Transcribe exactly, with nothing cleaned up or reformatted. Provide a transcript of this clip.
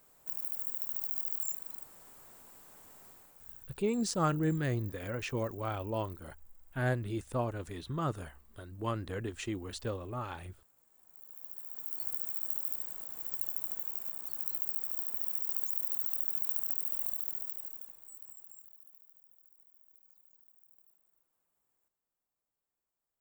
The king's son remained there a short while longer, and he thought of his mother, and wondered if she were still alive.